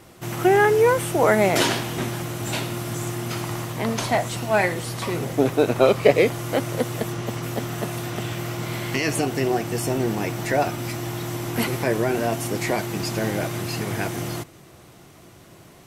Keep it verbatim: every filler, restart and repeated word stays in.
Put it on your forehead. And attach wires to. Okay. I have something like this under my truck. See if I run it out to the truck and start it up and see what happens.